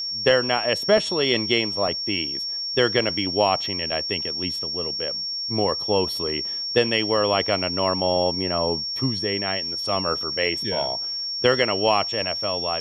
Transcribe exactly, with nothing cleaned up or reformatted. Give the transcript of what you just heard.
they're not, especially in games like these, they're going to be watching it, I think, at least a little bit more closely than they were like on a normal, you know, Tuesday night in the summer for baseball. Yeah. They're going to watch N F L Live